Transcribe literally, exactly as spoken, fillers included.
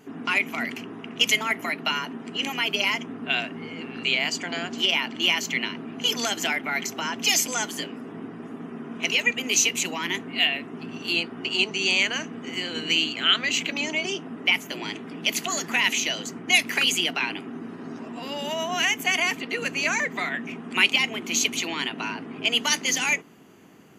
Aardvark. It's an aardvark, Bob. You know my dad? Uh, the astronaut? Yeah, the astronaut. He loves aardvarks, Bob. Just loves them. Have you ever been to Shipshawana? Uh, in Indiana? Uh, the Amish community? That's the one. It's full of craft shows. They're crazy about them. Oh, what's that have to do with the aardvark? My dad went to Shipshawana, Bob, and he bought this aardvark.